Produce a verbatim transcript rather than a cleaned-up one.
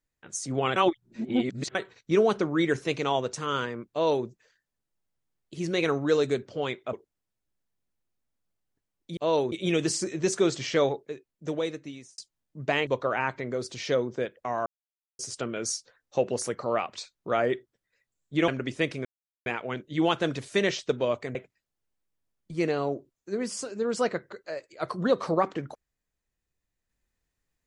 You want to know, you don't want the reader thinking all the time, oh, he's making a really good point. Of, oh, you know, this this goes to show the way that these bank book are acting goes to show that our system is hopelessly corrupt, right? You don't want them to be thinking that when you want them to finish the book and, like, you know, there was there was like a a, a real corrupted